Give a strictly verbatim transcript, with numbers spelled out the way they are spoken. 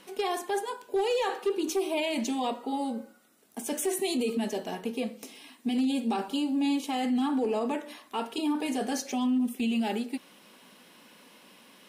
के आसपास ना कोई आपके पीछे है जो आपको सक्सेस नहीं देखना चाहता, ठीक है। मैंने ये बाकी में शायद ना बोला हो, बट आपके यहाँ पे ज्यादा स्ट्रांग फीलिंग आ रही है।